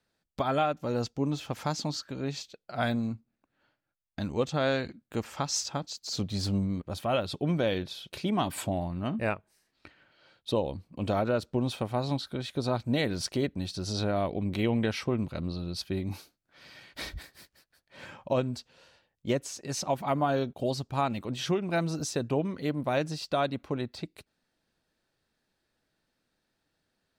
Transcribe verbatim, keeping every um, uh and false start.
ballert, weil das Bundesverfassungsgericht ein, ein Urteil gefasst hat zu diesem, was war das, Umwelt-Klimafonds, ne? Ja. So, und da hat das Bundesverfassungsgericht gesagt, nee, das geht nicht, das ist ja Umgehung der Schuldenbremse, deswegen. Und jetzt ist auf einmal große Panik. Und die Schuldenbremse ist ja dumm, eben weil sich da die Politik